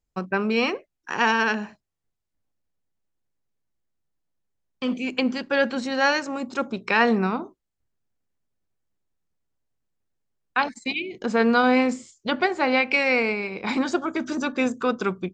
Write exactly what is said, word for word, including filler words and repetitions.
¿O también? Ah, en ti- en tu- pero tu ciudad es muy tropical, ¿no? Ah, sí, o sea, no es, yo pensaría que, ay, no sé por qué pienso que es como tropical.